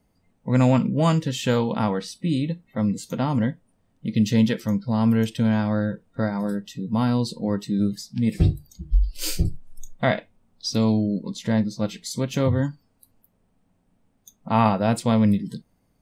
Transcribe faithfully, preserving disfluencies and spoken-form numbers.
We're going to want one to show our speed from the speedometer. You can change it from kilometers to an hour per hour to miles or to meters. Alright, so let's drag this electric switch over. Ah, that's why we needed the